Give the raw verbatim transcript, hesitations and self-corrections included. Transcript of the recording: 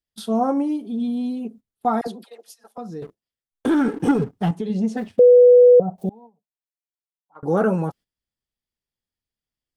consome e faz o que ele precisa fazer. A inteligência artificial colocou agora uma